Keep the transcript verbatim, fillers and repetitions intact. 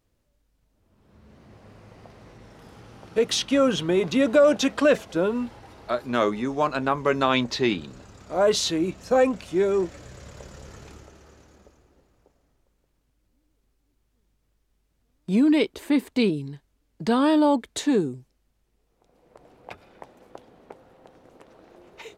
Excuse me, do you go to Clifton? Uh, no, you want a number nineteen. I see. Thank you. Unit fifteen. Dialogue two.